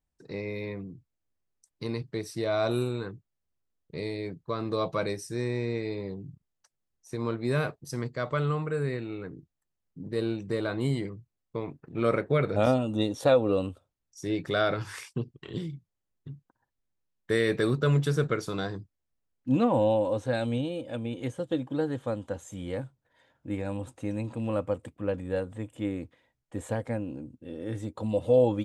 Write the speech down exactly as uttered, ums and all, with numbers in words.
eh, en especial eh, cuando aparece, se me olvida, se me escapa el nombre del, del, del anillo. ¿Cómo- ¿Lo recuerdas? Ah, de Sauron. Sí, claro. ¿Te, te gusta mucho ese personaje? No, o sea, a mí, a mí, esas películas de fantasía, digamos, tienen como la particularidad de que te sacan, eh, es decir, como hobby.